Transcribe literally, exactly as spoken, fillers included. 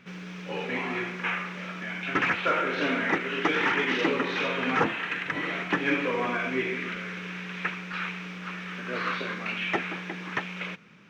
Oh, thank you. Yeah, stuff this in there, just to give you a little supplemental info on that meeting. It doesn't say much.